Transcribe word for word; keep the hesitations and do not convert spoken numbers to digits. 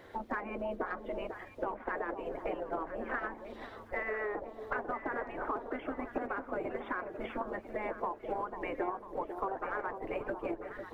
مطمئنین و همچنین داوطلبین الزامی هست. از داوطلبین خواسته شده که وسایل شخصیشون مثل پاکن، مداد، خودکار و هر وسیله‌ای رو که